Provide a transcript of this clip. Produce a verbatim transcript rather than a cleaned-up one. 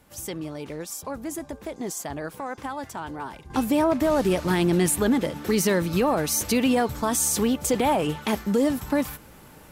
simulators, or visit the fitness center for a Peloton ride. Availability at Langham is limited. Reserve your Studio Plus suite today at Live Perf-